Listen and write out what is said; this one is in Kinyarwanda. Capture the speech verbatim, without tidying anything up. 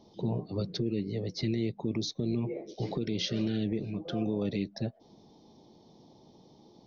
ko abaturage bakeneye ko ruswa no gukoresha nabi umutungo wa Leta